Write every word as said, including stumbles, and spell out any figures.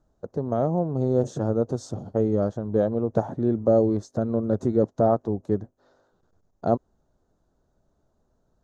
أقدم معاهم هي الشهادات الصحية عشان بيعملوا تحليل بقى ويستنوا النتيجة بتاعته وكده.